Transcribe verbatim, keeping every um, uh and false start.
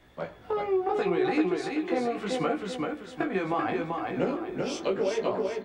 Why? Nothing really. Nothing really. Came in for a smoke, for a smoke, for a smoke. Maybe you're mine. You're mine. No, no. Smoke away, smoke away.